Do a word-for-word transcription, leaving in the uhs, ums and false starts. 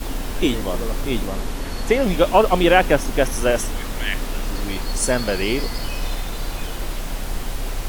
Így van, így van. Célunk, amire elkezdtük ezt az, ezt az új szenvedélyt,